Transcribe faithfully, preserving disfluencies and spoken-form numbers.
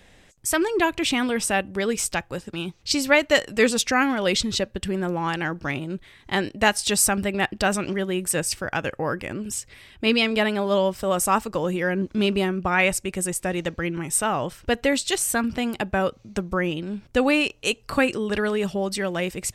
Something Doctor Chandler said really stuck with me. She's right that there's a strong relationship between the law and our brain, and that's just something that doesn't really exist for other organs. Maybe I'm getting a little philosophical here, and maybe I'm biased because I study the brain myself, but there's just something about the brain, the way it quite literally holds your life